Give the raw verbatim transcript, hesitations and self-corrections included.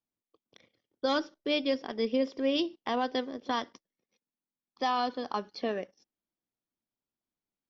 Those buildings and the history around them attract thousands of tourists.